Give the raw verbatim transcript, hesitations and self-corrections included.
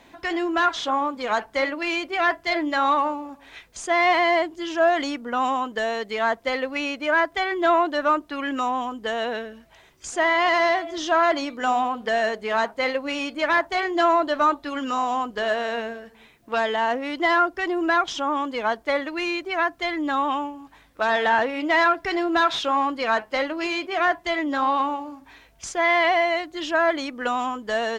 Que nous marchons, dira-t-elle oui, dira-t-elle non. Cette jolie blonde, dira-t-elle oui, dira-t-elle non, devant tout le monde. Cette jolie blonde, dira-t-elle oui, dira-t-elle non, devant tout le monde. Voilà une heure que nous marchons, dira-t-elle oui, dira-t-elle non. Voilà une heure que nous marchons, dira-t-elle oui, dira-t-elle non. Cette jolie blonde,